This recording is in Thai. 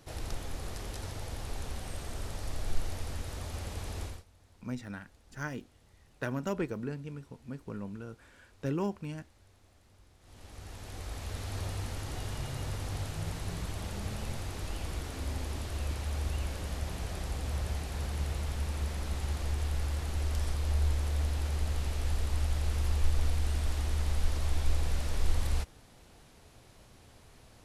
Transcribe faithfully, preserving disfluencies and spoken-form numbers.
ไม่ชนะใช่แต่มันต้องไปกับเรื่องที่ไม่ไม่ควรล้มเลิกแต่โลกเนี้ย